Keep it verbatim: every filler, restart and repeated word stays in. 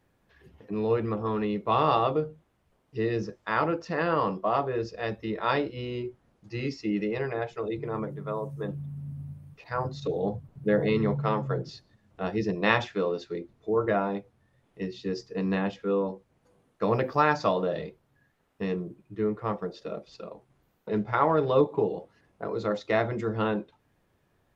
And Lloyd Mahoney. Bob is out of town. Bob is at the I E D C, the International Economic Development Council, their annual conference. Uh, he's in Nashville this week. Poor guy is just in Nashville going to class all day and doing conference stuff. So Empower Local. That was our scavenger hunt